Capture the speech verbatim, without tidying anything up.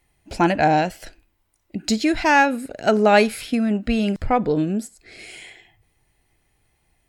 planet Earth. Do you have a life human being problems?